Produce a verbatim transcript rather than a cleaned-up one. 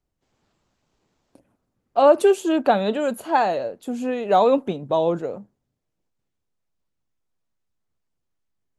呃，就是感觉就是菜，就是然后用饼包着。